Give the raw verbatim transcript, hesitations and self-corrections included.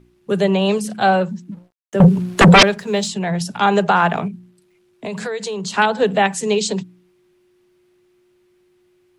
with the names of the, the Board of Commissioners on the bottom, encouraging childhood vaccination